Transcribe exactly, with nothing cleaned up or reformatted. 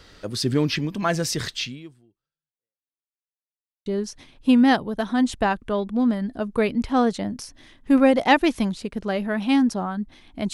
Você vê um time muito mais assertivo. He met with a hunchbacked old woman of great intelligence, who read everything she could lay her hands on, and